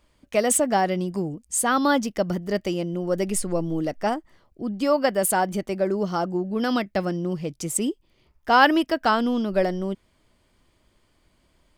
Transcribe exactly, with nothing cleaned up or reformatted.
ಕೆಲಸಗಾರನಿಗೂ ಸಾಮಾಜಿಕ ಭದ್ರತೆಯನ್ನು ಒದಗಿಸುವ ಮೂಲಕ ಉದ್ಯೋಗದ ಸಾಧ್ಯತೆಗಳು ಹಾಗೂ ಗುಣಮಟ್ಟವನ್ನು ಹೆಚ್ಚಿಸಿ, ಕಾರ್ಮಿಕ ಕಾನೂನುಗಳನ್ನು